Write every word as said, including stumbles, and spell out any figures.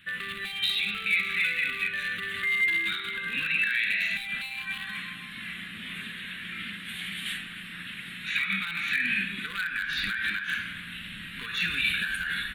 さんばん線ドアが閉まります。ご注意ください。